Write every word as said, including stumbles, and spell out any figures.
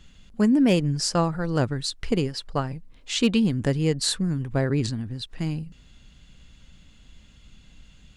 When the maiden saw her lover's piteous plight, she deemed that he had swooned by reason of his pain.